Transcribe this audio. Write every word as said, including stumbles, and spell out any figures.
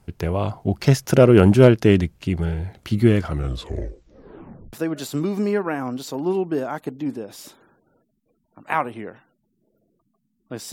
때와 오케스트라로 연주할 때의 느낌을 비교해 가면서 If they would just move me around just a little bit, I could do this. I'm out of here.